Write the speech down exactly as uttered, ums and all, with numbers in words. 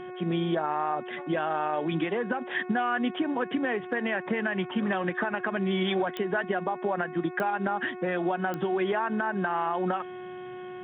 timu ya ya Uingereza, na ni timu timu ya Hispania tena ni timu inaonekana kama ni wachezaji ambapo wanajulikana, eh, wanazoeana na una